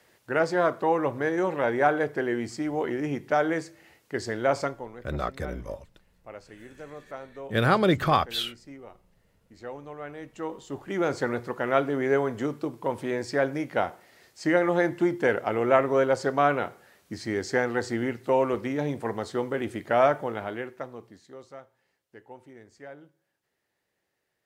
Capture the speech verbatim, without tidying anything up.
and not get involved. And how many cops? Y si aún no lo han hecho, suscríbanse a nuestro canal de video en YouTube Confidencial Nica. Síganos en Twitter a lo largo de la semana. Y si desean recibir todos los días información verificada con las alertas noticiosas de Confidencial,